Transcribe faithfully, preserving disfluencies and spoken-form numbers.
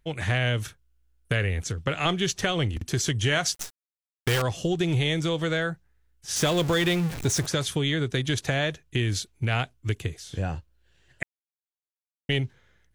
don't have that answer. But I'm just telling you, to suggest they are holding hands over there, celebrating the successful year that they just had, is not the case. Yeah. I mean,